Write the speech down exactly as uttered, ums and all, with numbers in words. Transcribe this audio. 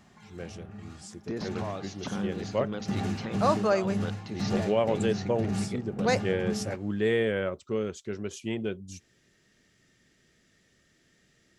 J'imagine. C'était très occupé, je me souviens à l'époque. Oh boy, oui. Les pouvoirs ont dû être bons aussi, de, parce ouais. que ça roulait, euh, en tout cas, ce que je me souviens de, du